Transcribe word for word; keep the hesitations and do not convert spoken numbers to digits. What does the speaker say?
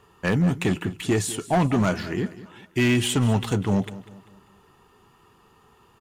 même quelques pièces endommagées, et se montrait donc